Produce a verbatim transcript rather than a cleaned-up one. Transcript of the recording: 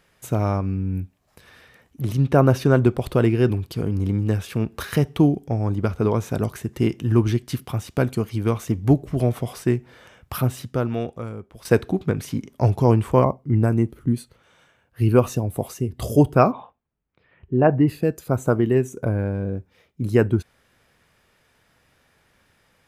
Ça, hum, l'Internacional de Porto Alegre, donc une élimination très tôt en Libertadores, alors que c'était l'objectif principal, que River s'est beaucoup renforcé, principalement euh, pour cette coupe, même si, encore une fois, une année de plus, River s'est renforcé trop tard. La défaite face à Vélez, euh, il y a deux